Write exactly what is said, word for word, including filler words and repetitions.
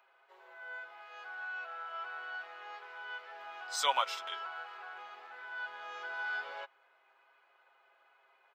So much to do.